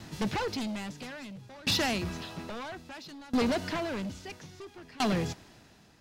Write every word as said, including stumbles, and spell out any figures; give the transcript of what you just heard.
The Protein Mascara in four shades, or Fresh and Lovely lip color in six super colors.